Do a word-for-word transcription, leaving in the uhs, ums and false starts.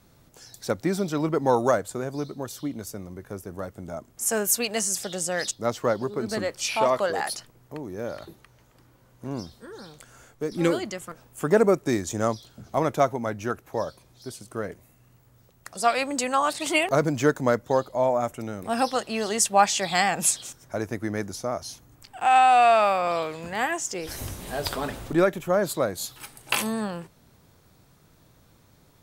Except these ones are a little bit more ripe, so they have a little bit more sweetness in them because they've ripened up. So the sweetness is for dessert. That's right. We're putting some chocolate. chocolate. Oh, yeah. Mm. Mm. But, you know, really different. Forget about these, you know. I want to talk about my jerked pork. This is great. Is that what you've been doing all afternoon? I've been jerking my pork all afternoon. Well, I hope you at least washed your hands. How do you think we made the sauce? Oh, nasty. That's funny. Would you like to try a slice? Mmm.